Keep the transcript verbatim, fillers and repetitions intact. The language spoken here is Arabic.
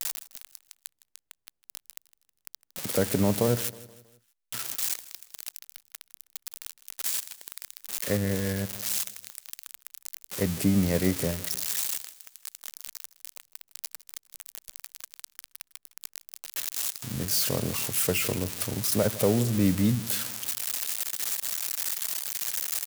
متأكد ان هو طاير؟ آه، اديني يا ريت يعني. نسر ولا الخفاش ولا الطاووس؟ لا الطاووس بيبيض.